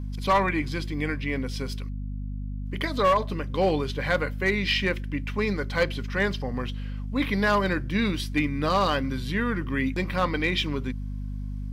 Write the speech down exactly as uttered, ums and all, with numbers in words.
It's already existing energy in the system. Because our ultimate goal is to have a phase shift between the types of transformers, we can now introduce the non, the zero degree, in combination with the